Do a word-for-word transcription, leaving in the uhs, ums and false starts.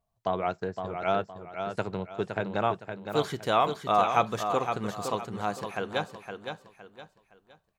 طابعات ثلاث طابعات تستخدم الكود حقنا. في الختام حاب أشكرك إنك وصلت لنهاية الحلقة.